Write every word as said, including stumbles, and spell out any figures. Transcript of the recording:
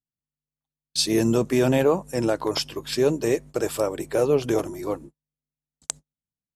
Siendo pionero en la construcción de prefabricados de hormigón.